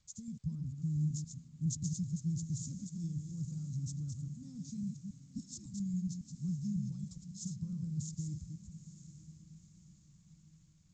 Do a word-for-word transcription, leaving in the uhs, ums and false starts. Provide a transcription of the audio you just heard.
state part of Queens, and specifically, specifically a four thousand square foot mansion. His Queens was the white suburban escape